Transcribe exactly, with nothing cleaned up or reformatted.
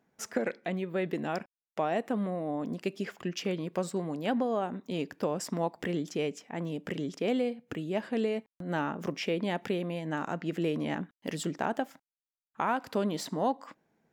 а не вебинар. Поэтому никаких включений по Zoom не было, и кто смог прилететь, они прилетели, приехали на вручение премии, на объявление результатов. А кто не смог,